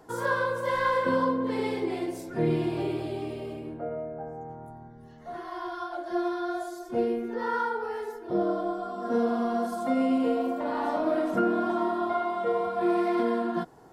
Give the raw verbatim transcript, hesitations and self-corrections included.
Songs that open in spring, how the sweet flowers blow, the sweet flowers blow.